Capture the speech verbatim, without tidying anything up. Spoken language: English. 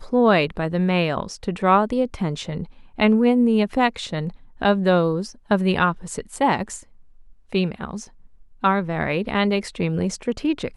employed by the males to draw the attention and win the affection of those of the opposite sex, females, are varied and extremely strategic.